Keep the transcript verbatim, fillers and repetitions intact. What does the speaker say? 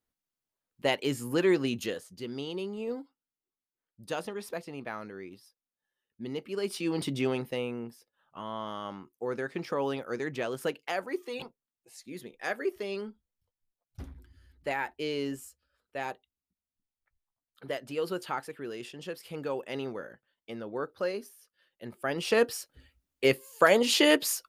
that is literally just demeaning you, doesn't respect any boundaries, manipulates you into doing things, um, or they're controlling, or they're jealous, like everything, excuse me, everything that is, that, that deals with toxic relationships can go anywhere in the workplace, in friendships. If friendships